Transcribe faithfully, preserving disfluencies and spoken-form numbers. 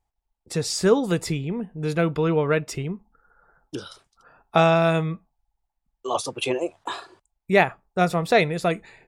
to silver team. There's no blue or red team. Ugh. Um, Lost opportunity. Yeah, that's what I'm saying. It's like